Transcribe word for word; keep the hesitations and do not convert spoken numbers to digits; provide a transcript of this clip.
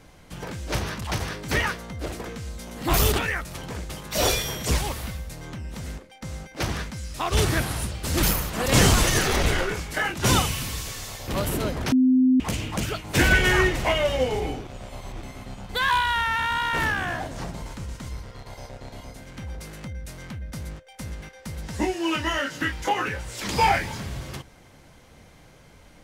Who will emerge victorious? Fight!